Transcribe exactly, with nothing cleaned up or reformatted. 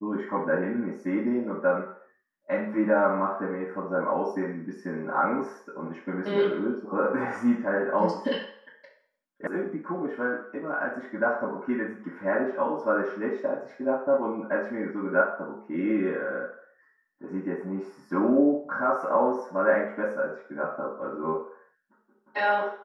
So, ich komme dahin, ich sehe den und dann entweder macht er mir von seinem Aussehen ein bisschen Angst und ich bin ein bisschen Mhm. nervös oder der sieht halt aus. Ja, ist irgendwie komisch, weil immer als ich gedacht habe, okay, der sieht gefährlich aus, war der schlechter, als ich gedacht habe. Und als ich mir so gedacht habe, okay, äh, der sieht jetzt nicht so krass aus, war der eigentlich besser, als ich gedacht habe. Also, Ja.